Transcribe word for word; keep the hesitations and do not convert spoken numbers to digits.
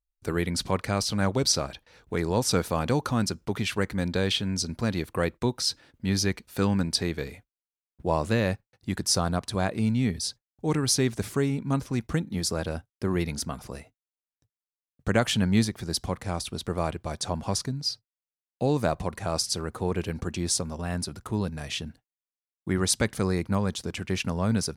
The Readings podcast on our website, where you'll also find all kinds of bookish recommendations and plenty of great books, music, film and T V. While there, you could sign up to our e-news or to receive the free monthly print newsletter, The Readings Monthly. Production and music for this podcast was provided by Tom Hoskins. All of our podcasts are recorded and produced on the lands of the Kulin Nation. We respectfully acknowledge the traditional owners of